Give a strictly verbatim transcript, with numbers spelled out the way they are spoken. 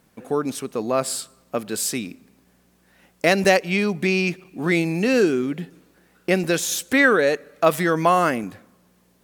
in accordance with the lusts of deceit. And that you be renewed in the spirit of your mind,